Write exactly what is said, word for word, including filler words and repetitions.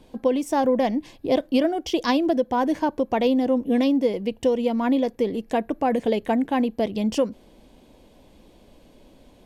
போலீசாருடன் இருநூற்றி ஐம்பது பாதுகாப்பு படையினரும் இணைந்து விக்டோரியா மாநிலத்தில் இக்கட்டுப்பாடுகளை கண்காணிப்பர் என்றும்